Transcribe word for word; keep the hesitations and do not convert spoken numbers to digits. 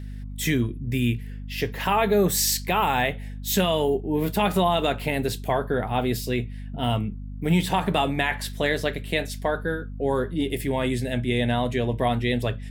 to the Chicago Sky. So we've talked a lot about Candace Parker, obviously. Um, when you talk about max players like a Candace Parker, or if you want to use an N B A analogy, a LeBron James, like